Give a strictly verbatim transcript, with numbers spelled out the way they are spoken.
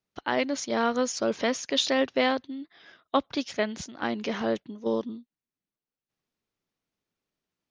eines Jahres soll festgestellt werden, ob die Grenzen eingehalten wurden.